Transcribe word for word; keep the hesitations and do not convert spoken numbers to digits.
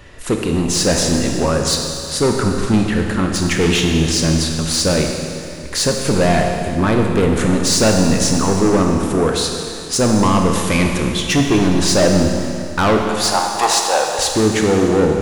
Thick and incessant it was, so complete her concentration in the sense of sight. Except for that, it might have been from its suddenness and overwhelming force, some mob of phantoms trooping on the sudden out of some vista of the spiritual world.